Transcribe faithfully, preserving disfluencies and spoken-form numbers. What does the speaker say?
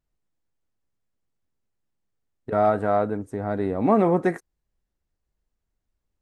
Já, já, D M C Haria. Mano, eu vou ter que